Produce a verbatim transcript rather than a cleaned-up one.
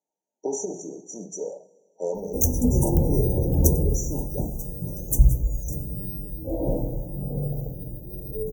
不是只记者和媒体专业的素养。